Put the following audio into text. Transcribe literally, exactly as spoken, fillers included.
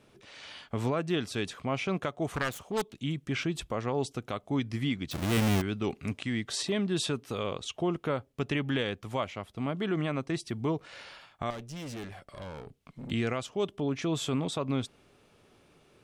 владельцы этих машин, каков расход, и пишите, пожалуйста, какой двигатель. Я имею в виду кью икс семьдесят, сколько потребляет ваш автомобиль. У меня на тесте был дизель, и расход получился, ну, с одной стороны,